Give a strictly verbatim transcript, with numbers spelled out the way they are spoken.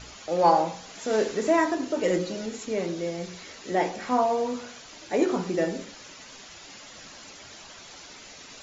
Oh wow. So they say after people get the genes here and there, like how are you confident?